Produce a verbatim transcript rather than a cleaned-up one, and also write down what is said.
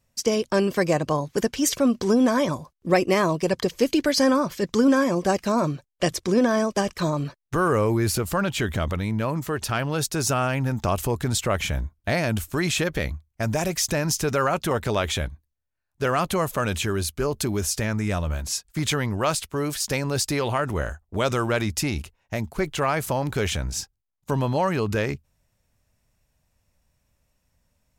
Stay unforgettable with a piece from Blue Nile. Right now, get up to fifty percent off at Blue Nile dot com. That's Blue Nile dot com. Burrow is a furniture company known for timeless design and thoughtful construction, and free shipping, and that extends to their outdoor collection. Their outdoor furniture is built to withstand the elements, featuring rust-proof stainless steel hardware, weather-ready teak, and quick-dry foam cushions. For Memorial Day,